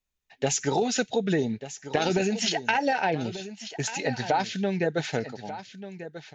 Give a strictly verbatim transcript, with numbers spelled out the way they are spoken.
Das große Problem, das große darüber sind sich Problem, alle einig, ist die Entwaffnung der Bevölkerung.